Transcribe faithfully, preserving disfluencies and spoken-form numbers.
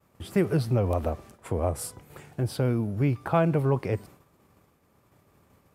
There is no other for us. And so we kind of look at